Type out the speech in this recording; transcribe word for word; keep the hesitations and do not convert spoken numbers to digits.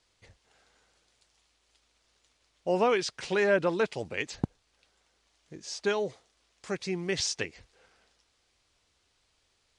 Although it's cleared a little bit, it's still pretty misty.